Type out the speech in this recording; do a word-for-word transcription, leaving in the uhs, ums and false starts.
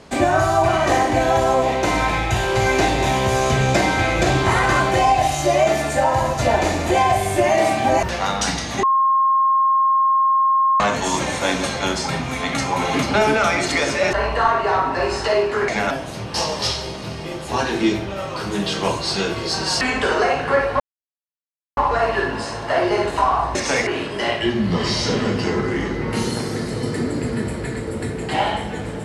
Famous person in Victoria. No, no, I used to go there. They die young, they stay pretty. No. Why don't you come into rock circuses? The late great rock legends, they live far. In the cemetery.